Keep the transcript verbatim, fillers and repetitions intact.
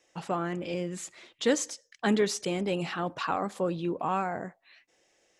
off on is just understanding how powerful you are